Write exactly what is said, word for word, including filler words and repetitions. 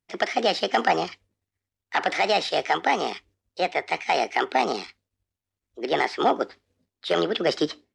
Это подходящая компания. А подходящая компания – это такая компания, где нас могут чем-нибудь угостить.